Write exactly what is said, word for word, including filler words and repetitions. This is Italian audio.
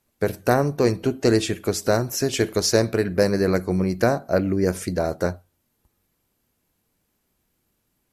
Pertanto in tutte le circostanze cerco sempre il bene della comunità a lui affidata.